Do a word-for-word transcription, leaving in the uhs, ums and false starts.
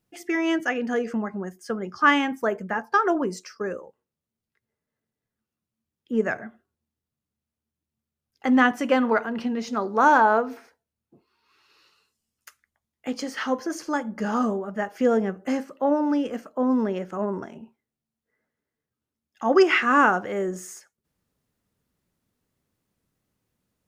experience, I can tell you from working with so many clients, like that's not always true either. And that's again where unconditional love, it just helps us let go of that feeling of if only, if only, if only. All we have is